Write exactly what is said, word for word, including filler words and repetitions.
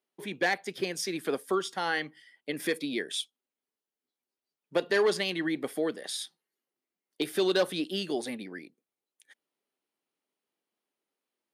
trophy back to Kansas City for the first time in fifty years. But there was an Andy Reid before this. A Philadelphia Eagles Andy Reid.